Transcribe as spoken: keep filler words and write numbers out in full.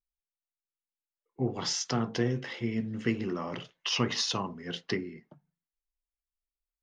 O wastadydd hen faelor troesom i'r de.